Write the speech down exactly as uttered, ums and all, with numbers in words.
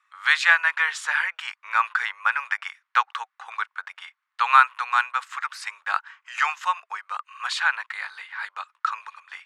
ꯕꯤꯖꯌꯅꯒꯔ ꯁꯍꯔꯒꯤ ꯉꯝꯈꯩ ꯃꯅꯨꯡꯗꯒꯤ ꯇꯧꯊꯣꯛ ꯈꯣꯝꯒꯠꯄꯗꯒꯤ ꯇꯣꯉꯥꯟ ꯇꯣꯉꯥꯟꯕ ꯐꯨꯔꯨꯞꯁꯤꯡꯗ ꯌꯨꯝꯐꯝ ꯑꯣꯏꯕ ꯃꯁꯥꯟꯅ ꯀꯌꯥ ꯂꯩ ꯍꯥꯏꯕ ꯈꯪꯕ ꯉꯝꯂꯦ꯫